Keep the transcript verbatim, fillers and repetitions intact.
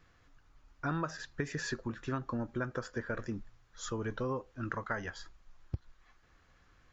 Ambas especies se cultivan como plantas de jardín, sobre todo en rocallas.